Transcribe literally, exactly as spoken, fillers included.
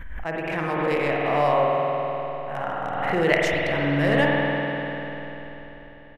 I become aware of uh, who had actually done the murder.